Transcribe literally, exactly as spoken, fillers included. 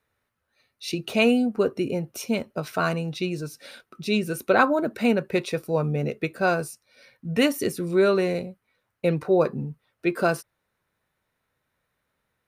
She came with the intent of finding Jesus, Jesus. But I want to paint a picture for a minute, because this is really important, because